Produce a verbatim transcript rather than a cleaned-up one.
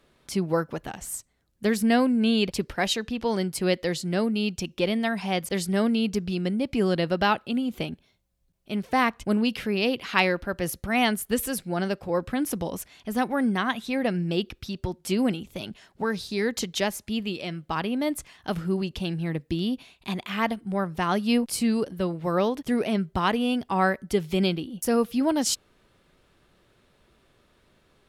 to work with us. There's no need to pressure people into it. There's no need to get in their heads. There's no need to be manipulative about anything. In fact, when we create higher purpose brands, this is one of the core principles, is that we're not here to make people do anything. We're here to just be the embodiment of who we came here to be and add more value to the world through embodying our divinity. So if you want to